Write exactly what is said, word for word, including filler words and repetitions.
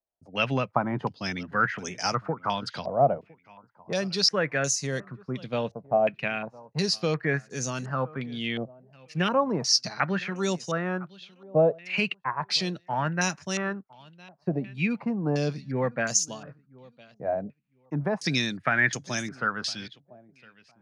Level Up Financial Planning virtually out of Fort Collins, Colorado. Yeah, and just like us here at Complete Developer Podcast, his focus is on helping you to not only establish a real plan, but take action on that plan so that you can live your best life. Yeah, and investing in financial planning services